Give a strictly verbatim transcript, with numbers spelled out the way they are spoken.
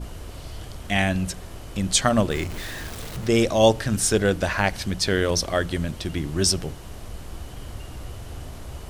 and internally, they all consider the hacked materials argument to be risible.